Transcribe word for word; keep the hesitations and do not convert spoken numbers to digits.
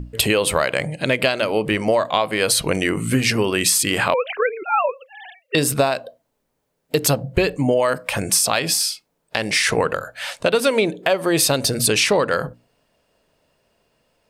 Teal's writing, and again, it will be more obvious when you visually see how it's written out, is that it's a bit more concise and shorter. That doesn't mean every sentence is shorter,